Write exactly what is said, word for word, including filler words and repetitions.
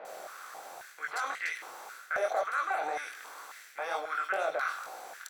Onyam de. Ɛyɛ kwabena ma ne. Ɛyɛ wo ne brada.